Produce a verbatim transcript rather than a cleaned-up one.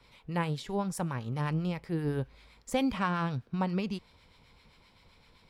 ในช่วงสมัยนั้นเนี่ยคือเส้นทางมันไม่ดี